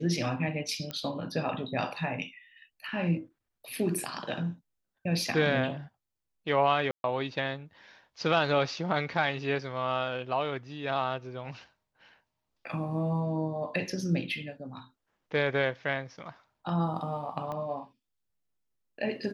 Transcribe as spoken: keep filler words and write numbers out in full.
只是喜欢看一些轻松的，最好就不要太太复杂的，要想那种。对，有啊有啊，我以前吃饭的时候喜欢看一些什么《老友记》啊这种。哦，哎，这是美剧那个吗？对对，Friends 嘛。哦哦哦，哎，这